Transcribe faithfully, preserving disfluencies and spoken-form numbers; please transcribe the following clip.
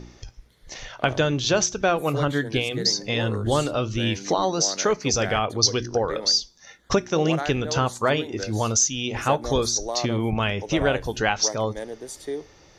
I've done just about one hundred games, and one of the flawless trophies I got was with Boros. Click the link in the top right if you want to see how close to my theoretical draft skeleton.